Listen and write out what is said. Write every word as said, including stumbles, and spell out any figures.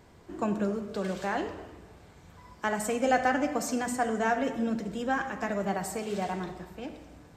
con producto local. A las seis de la tarde, cocina saludable y nutritiva a cargo de Araceli y de Aramar Café.